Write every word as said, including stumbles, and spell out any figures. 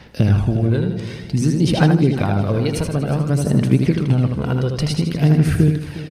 holen. Die sind nicht angegangen, aber jetzt hat man irgendwas entwickelt und dann noch eine andere Technik eingeführt,